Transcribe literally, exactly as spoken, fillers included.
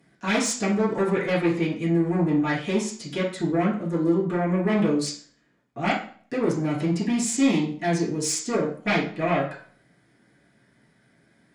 I stumbled over everything in the room in my haste to get to one of the little dormer windows, but there was nothing to be seen, as it was still quite dark.